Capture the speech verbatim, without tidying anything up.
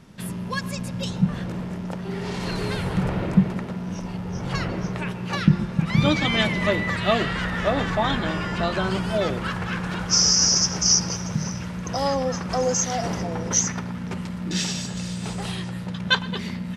What's it to be? Don't tell me I have to fight. Oh, oh, fine now. Fell down the hole. Oh, Alyssa, of course.